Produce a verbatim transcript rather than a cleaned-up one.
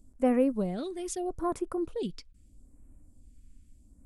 Very well, they sew a party complete.